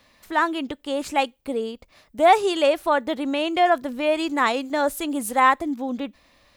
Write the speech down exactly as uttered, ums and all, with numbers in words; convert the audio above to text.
flung into cage-like grate. There he lay for the remainder of the weary night, nursing his wrath and wounded